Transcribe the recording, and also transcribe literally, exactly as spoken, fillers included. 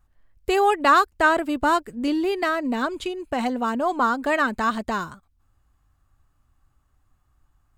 તેઓ ડાક તાર વિભાગ, દિલ્હીના નામચીન પહેલવાનોમાં ગણાતા હતા.